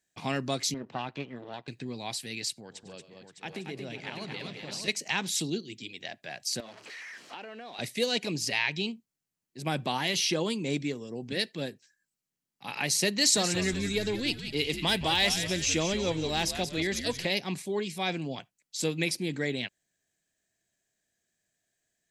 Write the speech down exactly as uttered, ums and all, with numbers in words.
hundred bucks in your pocket, you're walking through a Las Vegas sports book. I think they do like Alabama plus six. Absolutely give me that bet. So I don't know. I feel like I'm zagging. Is my bias showing? Maybe a little bit, but I said this on an interview the other week. If my bias has been showing over the last couple of years, okay, I'm forty-five and one. So it makes me a great analyst.